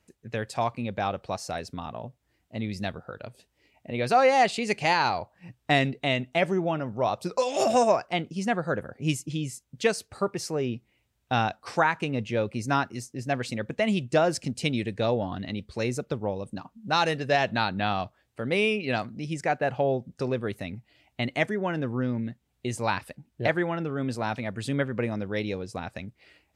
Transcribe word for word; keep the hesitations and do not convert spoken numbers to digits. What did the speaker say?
they're talking about a plus size model and he was never heard of. And he goes, oh yeah, she's a cow. And, and everyone erupts. Oh, and he's never heard of her. He's, he's just purposely uh, cracking a joke. He's not, he's, he's never seen her, but then he does continue to go on and he plays up the role of, no, not into that. Not, no, for me, you know, he's got that whole delivery thing and everyone in the room is laughing. Yeah. Everyone in the room is laughing. I presume everybody on the radio is laughing.